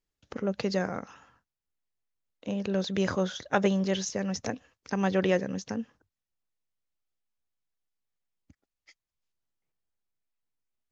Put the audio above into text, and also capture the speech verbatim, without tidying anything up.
por lo que ya eh, los viejos Avengers ya no están, la mayoría ya no están.